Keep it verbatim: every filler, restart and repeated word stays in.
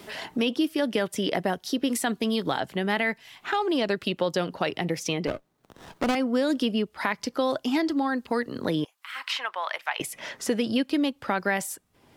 make you feel guilty about keeping something you love, no matter how many other people don't quite understand it. But I will give you practical and, more importantly, actionable advice so that you can make progress